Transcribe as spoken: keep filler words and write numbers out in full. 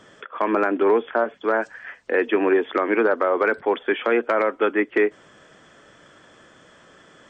کاملا درست هست و جمهوری اسلامی رو در برابر پرسش‌های قرار داده که